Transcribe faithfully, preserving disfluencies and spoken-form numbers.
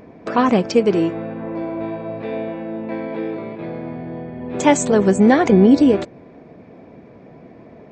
Productivity. Tesla was not immediate.